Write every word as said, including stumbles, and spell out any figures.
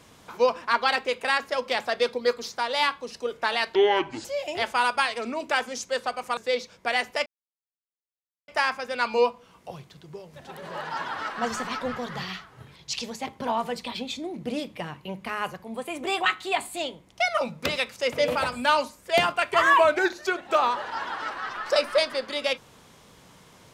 Agora ter classe é o quê? Saber comer com os talecos, com o talé todo. Sim. É falar baixo. Eu nunca vi um pessoal pra falar vocês. Parece até que tá fazendo amor. Oi, tudo bom? Tudo bom? Mas você vai concordar de que você é prova de que a gente não briga em casa como vocês brigam aqui, assim. Que não briga, que vocês sempre falam, não, senta que eu não vou nem te chutar. Vocês sempre brigam.